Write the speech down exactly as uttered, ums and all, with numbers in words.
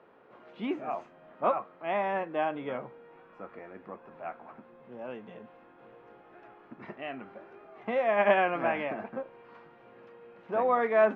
Jesus. Oh. Oh, oh, and down you go. It's okay, they broke the back one. Yeah, they did. and the back. Yeah, and the back end. Don't worry, guys.